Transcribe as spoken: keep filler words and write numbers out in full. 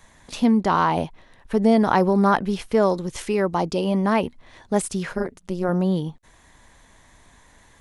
him die, for then I will not be filled with fear by day and night, lest he hurt thee or me.